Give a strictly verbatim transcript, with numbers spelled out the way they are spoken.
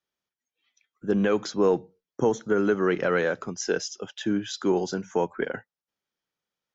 The Nokesville Postal Delivery Area consists of two schools in Fauquier.